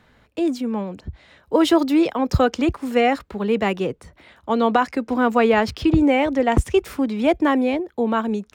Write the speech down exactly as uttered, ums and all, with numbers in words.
et du monde. Aujourd'hui, on troque les couverts pour les baguettes. On embarque pour un voyage culinaire de la street food vietnamienne aux marmites